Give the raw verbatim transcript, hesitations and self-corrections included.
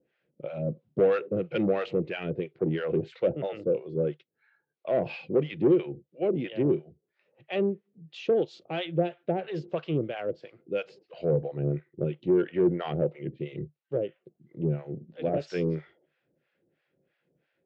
Uh, Ben Morris went down, I think, pretty early as well. Mm-hmm. So it was like, oh, what do you do? What do you yeah. do? And Schultz, I that that is fucking embarrassing. That's horrible, man. Like you're you're not helping your team, right? You know, lasting.